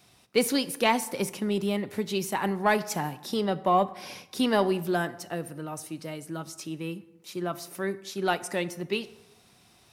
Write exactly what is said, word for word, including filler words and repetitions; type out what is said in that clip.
This week's guest is comedian, producer and writer Kemah Bob. Kemah, we've learnt over the last few days, loves T V. She loves fruit. She likes going to the beach.